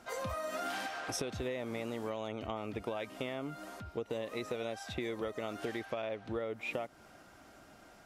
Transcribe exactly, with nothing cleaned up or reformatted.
So today I'm mainly rolling on the Glide Cam with an A seven S two Rokinon thirty-five Road shock